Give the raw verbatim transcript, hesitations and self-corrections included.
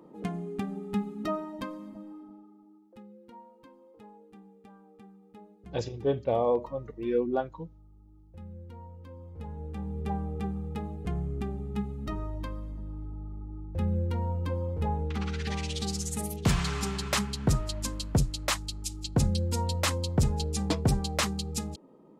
¿Has intentado con ruido blanco?